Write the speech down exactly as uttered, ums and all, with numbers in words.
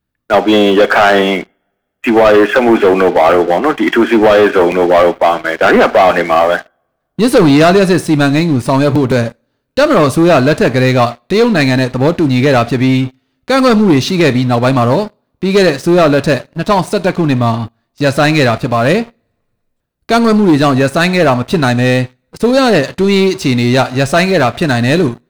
နောက်ပြီးရခိုင်စီးပွားရေးစက်မှုဇုံတို့ပါတော့ပေါ့နော်ဒီအထူးစီးပွားရေးဇုံတို့ပါတော့ပါမယ်ဒါတွေကပါနေမှာပဲမြစ်ဆုံရေအားလျှက်စစ်စီမံကိန်းကိုဆောင်ရွက်ဖို့အတွက်တပ်မတော်အစိုးရလက်ထက်ကလေးကတရုတ်နိုင်ငံနဲ့သဘောတူညီခဲ့တာဖြစ်ပြီးကန့်ကွက်မှုတွေရှိခဲ့ပြီးနောက်ပိုင်းမှာတော့ပြီးခဲ့တဲ့အစိုးရလက်ထက်၂၀၁၁ခုနှစ်မှာရပ်ဆိုင်းခဲ့တာဖြစ်ပါတယ်ကန့်ကွက်မှုတွေကြောင့်ရပ်ဆိုင်းခဲ့တာမဖြစ်နိုင်ပဲအစိုးရရဲ့အတွင်းရေးအခြေအနေအရရပ်ဆိုင်းခဲ့တာဖြစ်နိုင်တယ်လို့